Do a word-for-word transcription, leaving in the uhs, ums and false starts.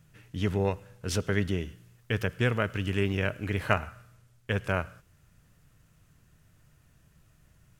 Его заповедей. Это первое определение греха. Это